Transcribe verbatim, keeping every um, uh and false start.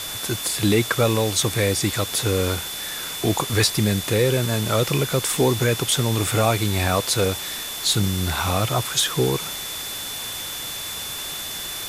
Het leek wel alsof hij zich had uh, ook vestimentair en, en uiterlijk had voorbereid op zijn ondervraging. Hij had uh, zijn haar afgeschoren.